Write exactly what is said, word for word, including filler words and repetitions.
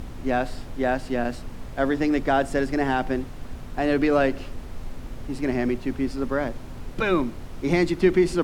Yes, yes, yes. Everything that God said is going to happen. And it would be like, he's going to hand me two pieces of bread. Boom. He hands you two pieces of